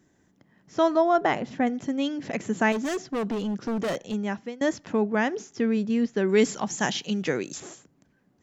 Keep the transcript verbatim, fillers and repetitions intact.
So lower back strengthening exercises will be included in their fitness programmes to reduce the risk of such injuries